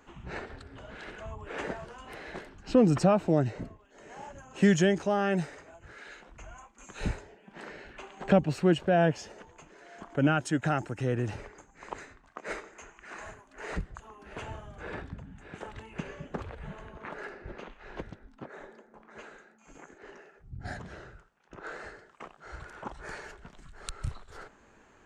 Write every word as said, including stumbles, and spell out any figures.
This one's a tough one. Huge incline, a couple switchbacks, but not too complicated.